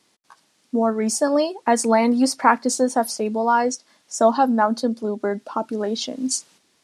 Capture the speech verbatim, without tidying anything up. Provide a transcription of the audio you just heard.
More recently, as land use practices have stabilized, so have mountain bluebird populations.